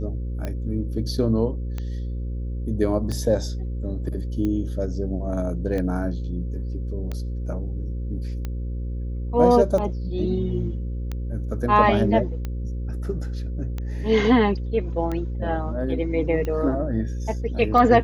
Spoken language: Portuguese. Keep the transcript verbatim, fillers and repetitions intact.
Aí infeccionou e deu um abscesso. Então teve que fazer uma drenagem, teve que ir para o hospital, enfim. Mas oh, já tá tudo bem. Tá tendo que tomar remédio. Tá tudo já. Que bom, então, é, que ele melhorou. Não, isso, é porque com os